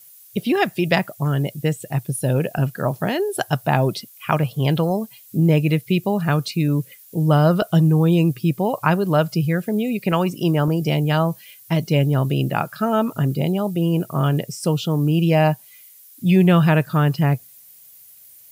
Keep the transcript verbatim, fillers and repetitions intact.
If you have feedback on this episode of Girlfriends about how to handle negative people, how to love annoying people, I would love to hear from you. You can always email me, Danielle at danielle bean dot com. I'm Danielle Bean on social media. You know how to contact